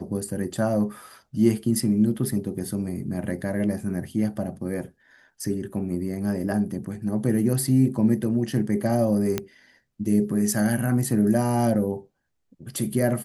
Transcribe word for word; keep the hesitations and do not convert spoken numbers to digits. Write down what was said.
puedo estar echado diez quince minutos, siento que eso me, me recarga las energías para poder seguir con mi día en adelante, pues, ¿no? Pero yo sí cometo mucho el pecado de, de pues, agarrar mi celular o chequear